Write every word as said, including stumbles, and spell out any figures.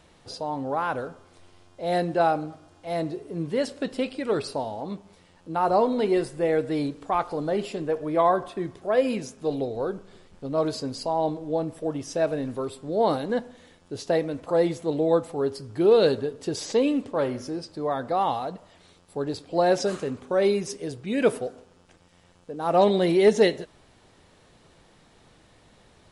songwriter. And, um, and in this particular psalm, not only is there the proclamation that we are to praise the Lord, you'll notice in Psalm one forty-seven in verse one, the statement, praise the Lord, for it's good to sing praises to our God, for it is pleasant and praise is beautiful. That not only is it